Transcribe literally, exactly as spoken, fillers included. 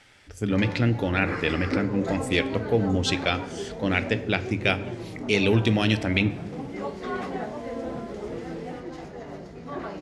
Entonces lo mezclan con arte, lo mezclan con conciertos, con música, con artes plásticas. En los últimos años también